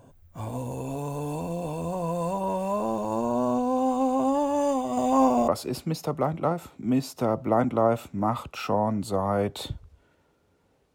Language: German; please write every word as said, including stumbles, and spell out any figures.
Was ist Mister Blind Life? Mister Blind Life macht schon seit